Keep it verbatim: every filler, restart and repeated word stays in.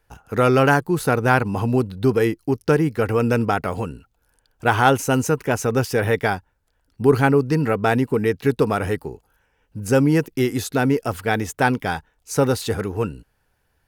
र लडाकु सरदार महमुद दुवै उत्तरी गठबन्धनबाट हुन् र हाल संसदका सदस्य रहेका बुर्हानुद्दिन रब्बानीको नेतृत्वमा रहेको जमियत ए इस्लामी अफगानिस्तानका सदस्यहरू हुन्।